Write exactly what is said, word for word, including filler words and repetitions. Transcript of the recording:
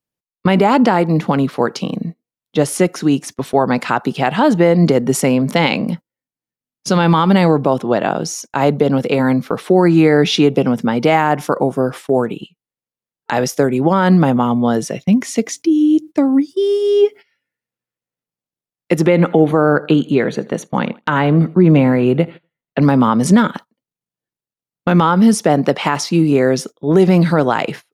My dad died in twenty fourteen, just six weeks before my copycat husband did the same thing. So my mom and I were both widows. I had been with Erin for four years. She had been with my dad for over forty. I was thirty-one. My mom was, I think, sixty-three. It's been over eight years at this point. I'm remarried, and my mom is not. My mom has spent the past few years living her life,